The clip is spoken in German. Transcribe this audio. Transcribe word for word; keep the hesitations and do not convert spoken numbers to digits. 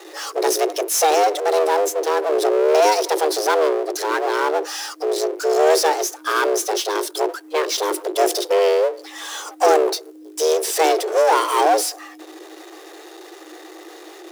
Und das wird gezählt über den ganzen Tag. Umso mehr ich davon zusammengetragen habe, umso größer ist abends der Schlafdruck, ja, schlafbedürftig. Und die fällt höher aus,